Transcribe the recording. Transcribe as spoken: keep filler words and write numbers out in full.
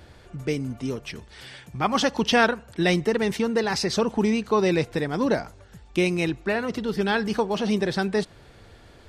veintiocho. Vamos a escuchar la intervención del asesor jurídico del Extremadura, que en el plano institucional dijo cosas interesantes.